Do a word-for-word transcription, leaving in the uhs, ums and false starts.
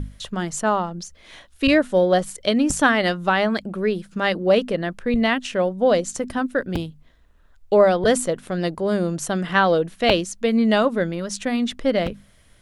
my sobs, fearful lest any sign of violent grief might waken a preternatural voice to comfort me, or elicit from the gloom some hallowed face bending over me with strange pity.